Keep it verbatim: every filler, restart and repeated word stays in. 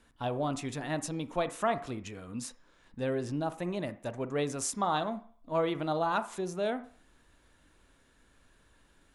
I want you to answer me quite frankly, Jones. There is nothing in it that would raise a smile, or even a laugh, is there?